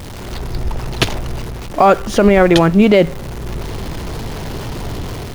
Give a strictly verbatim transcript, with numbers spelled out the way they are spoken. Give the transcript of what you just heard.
Oh, somebody already won. You did.